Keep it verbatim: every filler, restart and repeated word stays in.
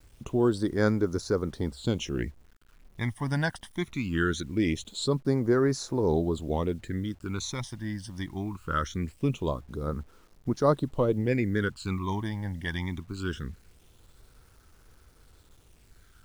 towards the end of the seventeenth century, and for the next fifty years at least something very slow was wanted to meet the necessities of the old-fashioned flintlock gun, which occupied many minutes in loading and getting into position.